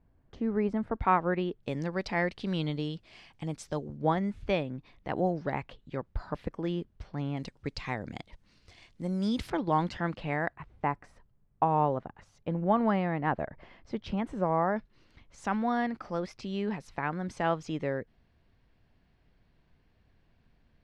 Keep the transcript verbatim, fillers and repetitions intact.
to reason for poverty in the retired community, and it's the one thing that will wreck your perfectly planned retirement. The need for long-term care affects all of us in one way or another. So chances are someone close to you has found themselves either